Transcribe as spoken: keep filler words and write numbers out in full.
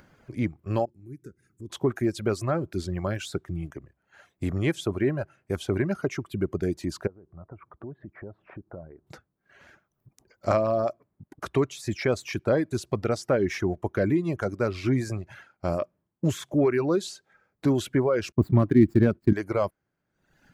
им. Но мы-то, вот сколько я тебя знаю, ты занимаешься книгами. И мне все время, я все время хочу к тебе подойти и сказать: Наташа, кто сейчас читает? А, кто сейчас читает из подрастающего поколения, когда жизнь а, ускорилась, ты успеваешь посмотреть ряд телеграф